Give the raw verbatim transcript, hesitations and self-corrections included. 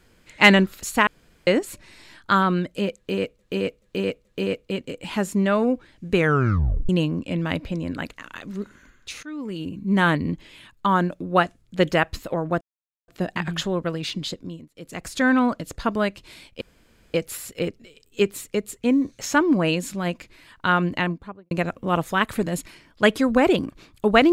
And sad is, um, it it it it it it has no bearing, in my opinion, like truly none, on what the depth or what the mm-hmm. actual relationship means. It's external. It's public. It, it's it it's it's in some ways like, um, and I'm probably gonna get a lot of flack for this, like your wedding. A wedding